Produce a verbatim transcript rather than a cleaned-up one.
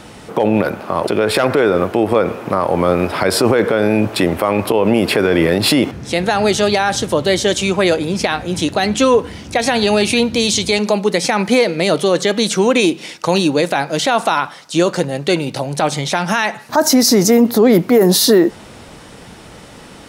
功能啊，这个相对人的部分，那我们还是会跟警方做密切的联系。嫌犯未收押是否对社区会有影响，引起关注。加上严维勋第一时间公布的相片没有做遮蔽处理，恐以违反儿少法，极有可能对女童造成伤害。他其实已经足以辨识。